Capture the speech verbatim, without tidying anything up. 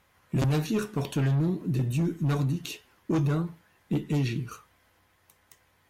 Le navire porte le nom des dieux nordiques Odin et Ægir.